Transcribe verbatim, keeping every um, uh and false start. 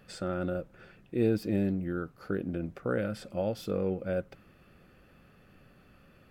sign up is in your Crittenden Press, also at